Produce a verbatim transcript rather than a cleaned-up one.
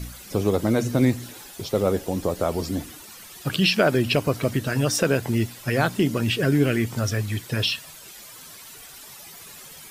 dolgokat megnehezíteni, és legalább egy ponttal távozni. A kisvárdai csapatkapitány azt szeretné, a játékban is előrelépne az együttes.